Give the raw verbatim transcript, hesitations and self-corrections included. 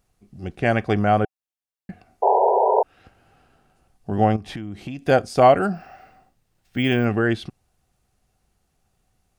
mechanically mounted. We're going to heat that solder, feed it in a very small